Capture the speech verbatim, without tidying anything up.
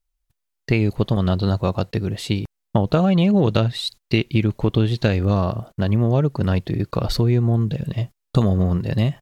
っていうこともなんとなく分かってくるし、まあ、お互いにエゴを出していること自体は何も悪くないというか、そういうもんだよねとも思うんだよね。